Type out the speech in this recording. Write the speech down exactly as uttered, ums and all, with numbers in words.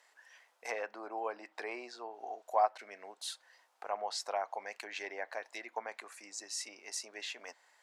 é, durou ali três ou quatro minutos para mostrar como é que eu gerei a carteira e como é que eu fiz esse, esse investimento.